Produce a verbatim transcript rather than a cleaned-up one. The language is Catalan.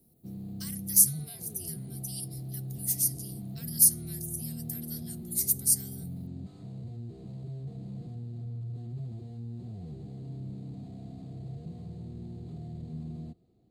Arc de Sant Martí al matí, la pluja és aquí. Arc de Sant Martí a la tarda, la pluja és passada.